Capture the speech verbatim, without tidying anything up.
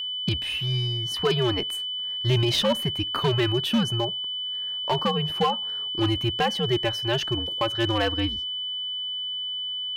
Et puis, soyons honnêtes, les méchants c'était quand même autre chose, non ? Encore une fois, on n'était pas sur des personnages que l'on croiserait dans la vraie vie.